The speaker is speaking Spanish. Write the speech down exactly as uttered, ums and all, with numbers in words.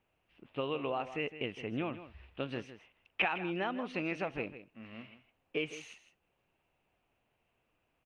todo lo hace el Señor. Entonces, caminamos en esa fe. Es